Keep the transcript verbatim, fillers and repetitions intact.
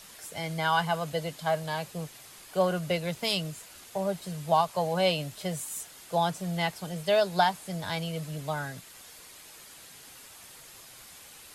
and now I have a bigger title, now I can go to bigger things, or just walk away and just go on to the next one. Is there a lesson I need to be learned?